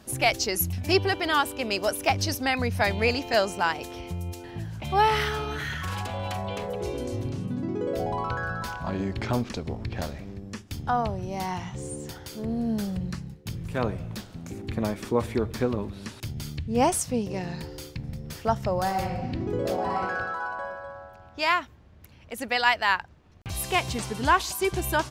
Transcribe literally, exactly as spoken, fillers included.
Skechers. People have been asking me what Skechers memory foam really feels like. Well... Are you comfortable, Kelly? Oh, yes. Mm. Kelly, can I fluff your pillows? Yes, Vigo. Fluff away. away. Yeah, it's a bit like that. Skechers with lush, super soft